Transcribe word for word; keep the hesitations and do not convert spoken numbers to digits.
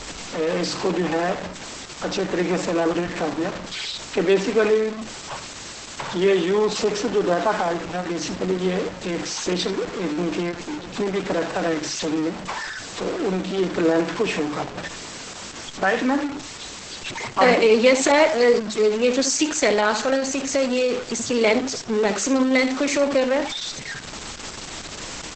इसको जो है अच्छे तरीके से एलैबोरेट कर दिया कि बेसिकली ये यू सिक्स जो डाटा टाइप है बेसिकली ये एक स्पेशल इनके जितने भी करैक्टर है स्ट्रिंग में तो उनकी एक लेंथ को शो करता है, राइट मैम? यस सर, ये जो सिक्स है लास्ट वाला सिक्स है ये इसकी लेंथ मैक्सिमम लेंथ को शो कर रहा है।